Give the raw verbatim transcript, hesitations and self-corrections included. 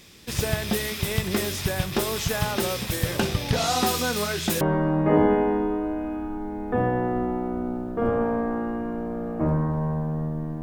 Descending in his temple shall appear. Come and worship.